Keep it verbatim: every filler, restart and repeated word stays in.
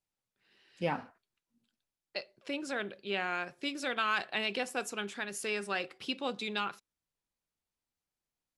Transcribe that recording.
Yeah. Things are, yeah, things are not, and I guess that's what I'm trying to say is like, people do not